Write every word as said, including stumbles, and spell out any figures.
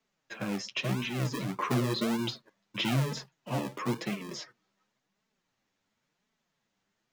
cause changes in chromosomes, genes, or proteins.